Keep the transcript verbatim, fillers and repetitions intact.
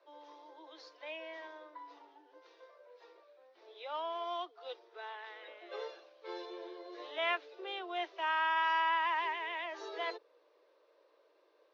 them your goodbye left me with eyes that